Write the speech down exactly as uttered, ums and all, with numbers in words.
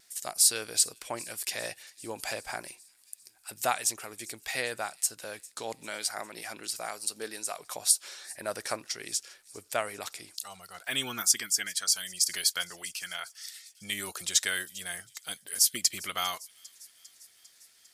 for that service at the point of care, you won't pay a penny. And that is incredible. If you compare that to the God knows how many hundreds of thousands or millions that would cost in other countries, we're very lucky. Oh my God. Anyone that's against the N H S only needs to go spend a week in uh, New York and just go, you know, uh, speak to people about